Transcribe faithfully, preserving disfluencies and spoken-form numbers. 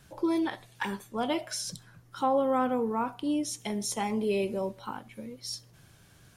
Oakland Athletics, Colorado Rockies, and San Diego Padres.